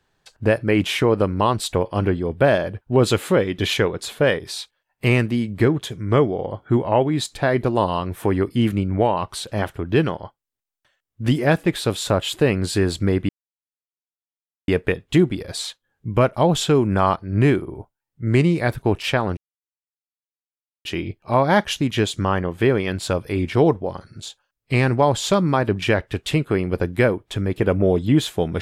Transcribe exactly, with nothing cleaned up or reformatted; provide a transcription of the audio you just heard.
that made sure the monster under your bed was afraid to show its face, and the goat mower who always tagged along for your evening walks after dinner. The ethics of such things is maybe a bit dubious, but also not new. Many ethical challenges are actually just minor variants of age-old ones, and while some might object to tinkering with a goat to make it a more useful